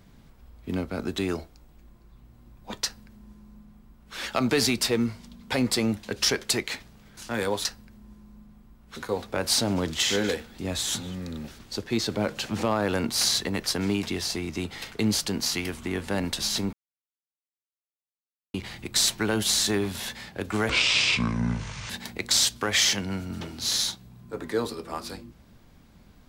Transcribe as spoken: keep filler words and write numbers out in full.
You know about the deal? What? I'm busy, Tim, painting a triptych. Oh, yeah, what's it called? Bad Sandwich. Really? Yes. Mm. It's a piece about violence in its immediacy, the instancy of the event, a single explosive, aggressive expressions. There'll be girls at the party.